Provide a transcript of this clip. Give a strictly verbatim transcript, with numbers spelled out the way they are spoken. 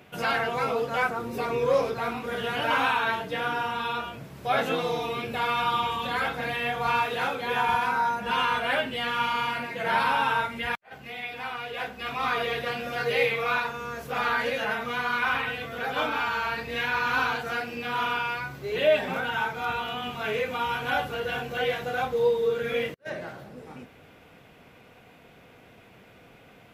सर्वभूतं संभूतं प्रजराज्य पशूनां चक्रे वायव्या नारण्यान् ग्राम्यज्ञेन यज्ञमायजन्त देव स्वाहिधर्माणि प्रथमान्यासन्न देहरागं महिमानः सजन्त यत्र पूर्वे